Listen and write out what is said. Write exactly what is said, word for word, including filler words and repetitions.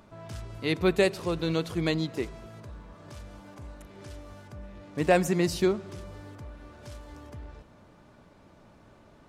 et peut-être de notre humanité. Mesdames et messieurs,